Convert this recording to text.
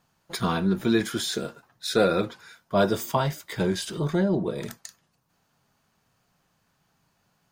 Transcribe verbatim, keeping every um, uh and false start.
At one time the village was served by the Fife Coast Railway.